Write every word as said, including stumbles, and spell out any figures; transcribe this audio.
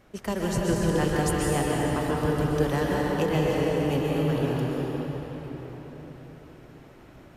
El cargo institucional castellano bajo el protectorado era el de